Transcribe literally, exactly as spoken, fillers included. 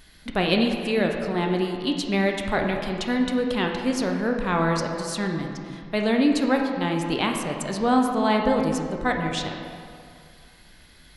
By any fear of calamity, each marriage partner can turn to account his or her powers of discernment by learning to recognize the assets as well as the liabilities of the partnership.